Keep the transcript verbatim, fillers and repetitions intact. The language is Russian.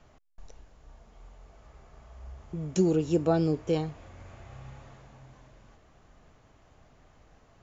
дура ебанутая